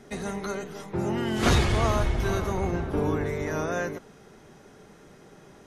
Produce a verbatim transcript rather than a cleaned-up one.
உன்னை பார்த்ததும்